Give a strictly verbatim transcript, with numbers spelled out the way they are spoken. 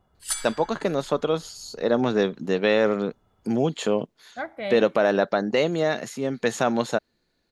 Tampoco es que nosotros éramos de, de ver mucho, Ok. pero para la pandemia sí empezamos